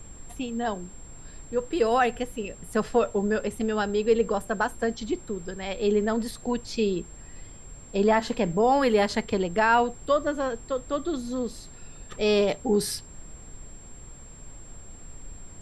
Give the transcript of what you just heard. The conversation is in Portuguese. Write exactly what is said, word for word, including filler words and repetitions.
Assim, não. E o pior é que, assim, se eu for, o meu, esse meu amigo, ele gosta bastante de tudo, né? Ele não discute, ele acha que é bom, ele acha que é legal, todas a- to- todos os, é, os